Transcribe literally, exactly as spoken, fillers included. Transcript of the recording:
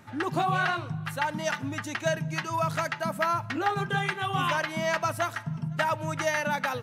lu ko waral sa neex mi ci kër gi du wax ak tafa loolu doy na waa ivoirien ba sax daa mujjee ragal